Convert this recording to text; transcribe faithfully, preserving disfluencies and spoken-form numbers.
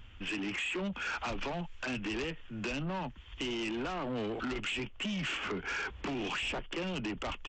élections avant un délai d'un an. Et là, on, l'objectif pour chacun des partis